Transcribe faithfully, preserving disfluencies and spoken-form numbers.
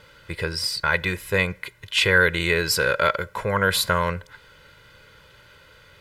because I do think charity is a, a cornerstone